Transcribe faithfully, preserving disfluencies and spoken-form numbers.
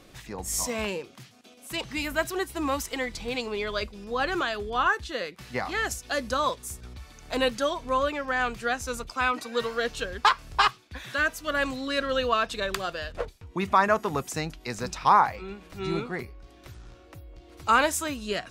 Field song. Same. Same, because that's when it's the most entertaining, when you're like, what am I watching? Yeah. Yes, adults. An adult rolling around dressed as a clown to Little Richard. That's what I'm literally watching. I love it. We find out the lip sync is a tie. Mm-hmm. Do you agree? Honestly, yes.